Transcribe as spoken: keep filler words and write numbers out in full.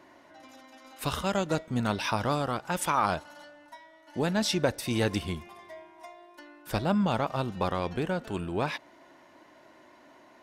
فخرجت من الحرارة أفعى ونشبت في يده. فلما رأى البرابرة الوحش